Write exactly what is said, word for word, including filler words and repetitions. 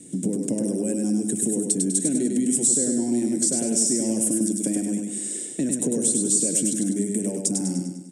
important part of the wedding I'm looking forward to. It's going to be a beautiful ceremony. I'm excited to see all our friends and family. And, of course, the reception is going to be a good old time.